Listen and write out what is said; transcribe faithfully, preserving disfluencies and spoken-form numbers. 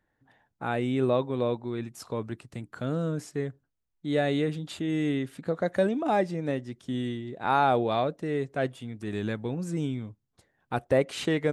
Aí logo, logo ele descobre que tem câncer. E aí a gente fica com aquela imagem, né, de que, ah, o Walter, tadinho dele, ele é bonzinho. Até que chega